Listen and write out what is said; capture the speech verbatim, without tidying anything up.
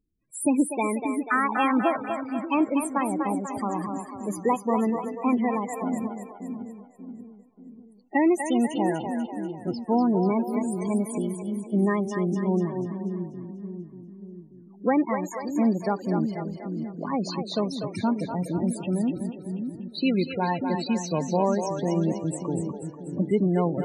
Since then, I am hooked and inspired by this powerhouse, this black woman and her life story. Ernestine Carroll was born in Memphis, Tennessee in nineteen oh nine. When asked in the documentary why she chose the trumpet as an instrument, she replied that she saw boys playing it in school and didn't know what